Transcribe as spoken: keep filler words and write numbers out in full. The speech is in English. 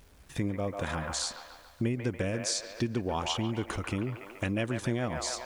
Thing about the house. Made the beds, did the washing, the cooking, and everything else.